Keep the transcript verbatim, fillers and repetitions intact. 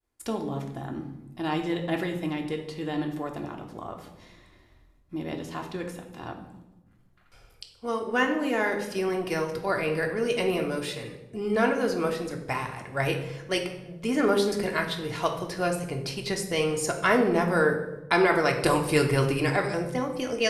still loved them. And I did everything I did to them and for them out of love. Maybe I just have to accept that. Well, when we are feeling guilt or anger, really any emotion, none of those emotions are bad, right? Like, these emotions can actually be helpful to us. They can teach us things. So I'm never, I'm never like, don't feel guilty. You know, everyone's, don't feel guilty.